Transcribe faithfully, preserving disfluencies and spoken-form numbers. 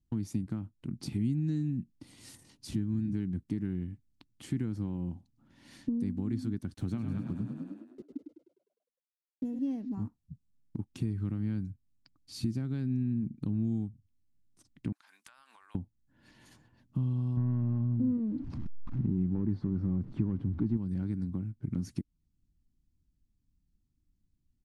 하고 있으니까 좀 재밌는 질문들 몇 개를 추려서 내 머릿속에 딱 저장을 해놨거든. 얘기해봐. 어, 오케이, 그러면 시작은 너무 좀 간단한 걸로 어... 음. 이 머릿속에서 기억을 좀 끄집어내야겠는걸. 밸런스 게임.